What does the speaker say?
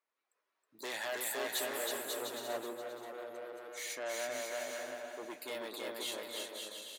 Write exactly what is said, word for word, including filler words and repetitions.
They had four children, including Sharon, who became a Egyptian.